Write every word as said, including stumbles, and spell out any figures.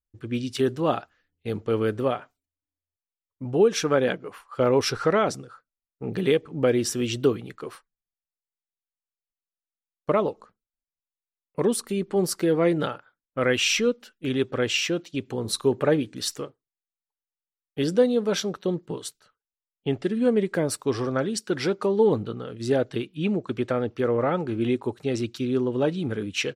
Победитель два, эм пэ вэ два. Больше варягов, хороших разных. Глеб Борисович Дойников. Пролог. Русско-японская война. Расчет или просчет японского правительства. Издание «Вашингтон-Пост». Интервью американского журналиста Джека Лондона, взятое им у капитана первого ранга великого князя Кирилла Владимировича,